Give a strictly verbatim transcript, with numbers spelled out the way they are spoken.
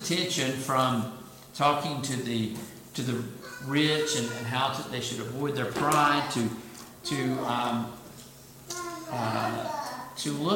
attention from talking to the to the rich and, and how to, they should avoid their pride to to um, uh, to look